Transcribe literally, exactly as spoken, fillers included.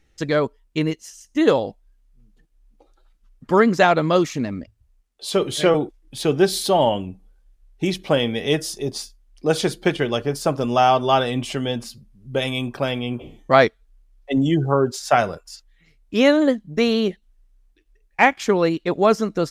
ago, and it still brings out emotion in me. So, so, so this song, he's playing it. It's, it's. Let's just picture it like it's something loud, a lot of instruments, banging, clanging, right? And you heard silence. In the, actually, it wasn't the